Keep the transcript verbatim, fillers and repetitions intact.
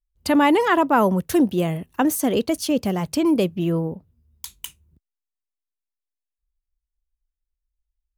Tamanin a raba wa mutum biyar, amsar ita ce talatin da biyu.